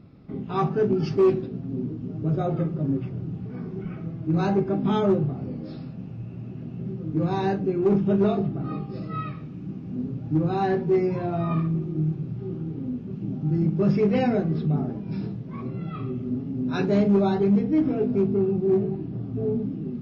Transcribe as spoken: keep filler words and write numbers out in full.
after the state was out of commission. You had the Caparo palace. You had the Woodford Lodge palace. You had the um, the perseverance barracks. And then you had individual people who, who